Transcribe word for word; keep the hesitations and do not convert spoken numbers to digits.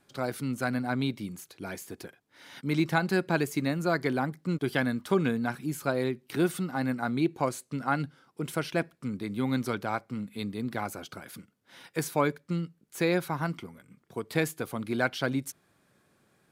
Gazastreifen seinen Armeedienst leistete. Militante Palästinenser gelangten durch einen Tunnel nach Israel, griffen einen Armeeposten an und verschleppten den jungen Soldaten in den Gazastreifen. Es folgten zähe Verhandlungen, Proteste von Gilad Shalit